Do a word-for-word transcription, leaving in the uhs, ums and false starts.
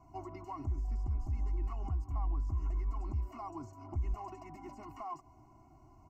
Already won consistency, then you know man's powers. And you don't need flowers when you know that you did your ten thousand.